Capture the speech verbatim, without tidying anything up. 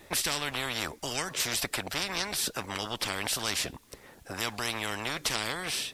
installer near you, or choose the convenience of mobile tire installation. They'll bring your new tires